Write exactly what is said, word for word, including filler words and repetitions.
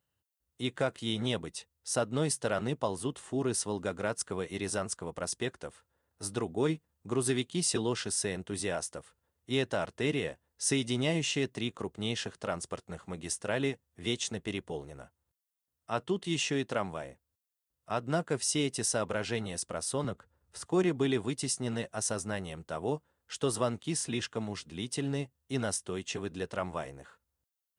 И как ей не быть, с одной стороны ползут фуры с Волгоградского и Рязанского проспектов, с другой — грузовики село шоссе энтузиастов, и эта артерия, соединяющая три крупнейших транспортных магистрали, вечно переполнена. А тут еще и трамваи. Однако все эти соображения спросонок вскоре были вытеснены осознанием того, что звонки слишком уж длительны и настойчивы для трамвайных.